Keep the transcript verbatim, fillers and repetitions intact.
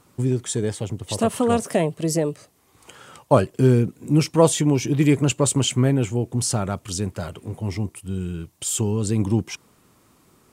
dúvida de que o C D S faz muita falta. Está a falar de quem, por exemplo? Olha, nos próximos, eu diria que nas próximas semanas vou começar a apresentar um conjunto de pessoas em grupos